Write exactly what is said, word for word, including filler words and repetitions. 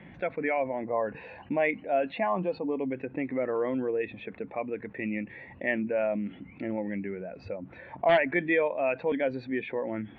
stuff with the avant-garde might uh, challenge us a little bit to think about our own relationship to public opinion and um, and what we're going to do with that. So, all right, good deal. I uh, told you guys this would be a short one.